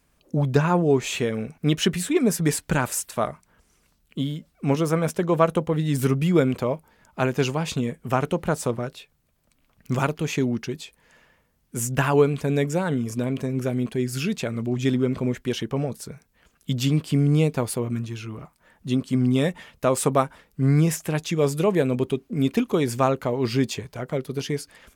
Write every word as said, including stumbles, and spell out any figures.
udało się. Nie przypisujemy sobie sprawstwa. I może zamiast tego warto powiedzieć, zrobiłem to, ale też właśnie warto pracować, warto się uczyć. Zdałem ten egzamin, zdałem ten egzamin tutaj z życia, no bo udzieliłem komuś pierwszej pomocy. I dzięki mnie ta osoba będzie żyła. Dzięki mnie ta osoba nie straciła zdrowia, no bo to nie tylko jest walka o życie, tak, ale to też jest